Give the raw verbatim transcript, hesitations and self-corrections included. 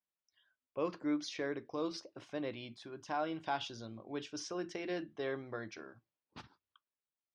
Both groups shared a close affinity to Italian fascism which facilitated their merger.